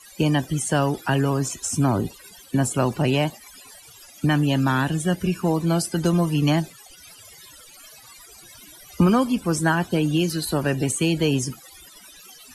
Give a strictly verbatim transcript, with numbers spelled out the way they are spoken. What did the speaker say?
je napisal Alojz Snoj. Naslov pa je Nam je mar za prihodnost domovine? Mnogi poznate Jezusove besede iz